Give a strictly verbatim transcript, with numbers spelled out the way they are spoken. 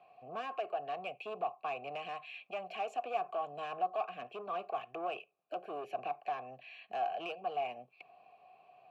มากไปกว่านั้นอย่างที่บอกไปเนี่ยนะคะยังใช้ทรัพยากรน้ำแล้วก็อาหารที่น้อยกว่าด้วยก็คือสำหรับการเอ่อเลี้ยงแมลง